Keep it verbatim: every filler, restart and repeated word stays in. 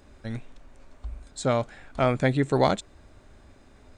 So um, thank you for watching.